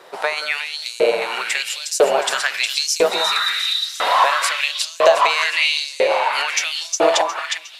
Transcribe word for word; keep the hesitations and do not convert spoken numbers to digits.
empeño, eh, mucho esfuerzo, mucho sacrificio, pero sobre todo también eh, mucho, mucha